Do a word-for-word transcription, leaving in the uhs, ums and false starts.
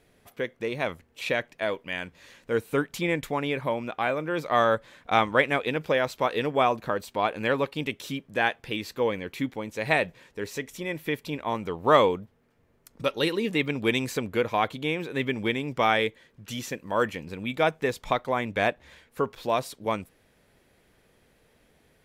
pick, they have checked out, man. They're thirteen and twenty at home. The Islanders are um, right now in a playoff spot, in a wild card spot, and they're looking to keep that pace going. They're two points ahead. They're sixteen and fifteen on the road. But lately, they've been winning some good hockey games, and they've been winning by decent margins. And we got this puck line bet for plus one